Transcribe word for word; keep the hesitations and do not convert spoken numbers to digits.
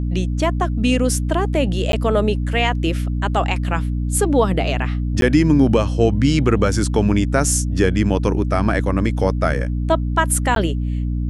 dicetak biru strategi ekonomi kreatif atau ekraf sebuah daerah. Jadi mengubah hobi berbasis komunitas jadi motor utama ekonomi kota ya? Tepat sekali.